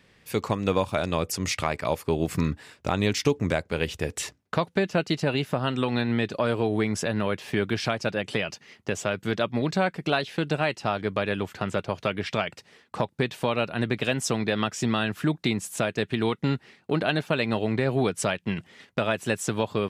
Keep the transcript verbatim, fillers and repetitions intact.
für kommende Woche erneut zum Streik aufgerufen. Daniel Stuckenberg berichtet. Cockpit hat die Tarifverhandlungen mit Eurowings erneut für gescheitert erklärt. Deshalb wird ab Montag gleich für drei Tage bei der Lufthansa-Tochter gestreikt. Cockpit fordert eine Begrenzung der maximalen Flugdienstzeit der Piloten und eine Verlängerung der Ruhezeiten. Bereits letzte Woche